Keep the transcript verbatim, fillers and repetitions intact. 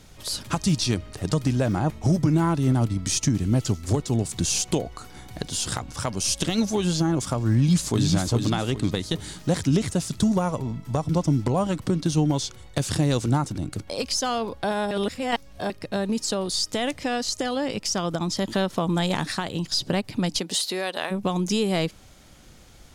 Hatice, dat dilemma. Hoe benader je nou die bestuurder? Met de wortel of de stok? Dus gaan, gaan we streng voor ze zijn of gaan we lief voor ze zijn? Zo benader ik een beetje. Leg licht even toe waar, waarom dat een belangrijk punt is om als F G over na te denken. Ik zou uh, uh, niet zo sterk uh, stellen. Ik zou dan zeggen van, nou ja, ga in gesprek met je bestuurder. Want die heeft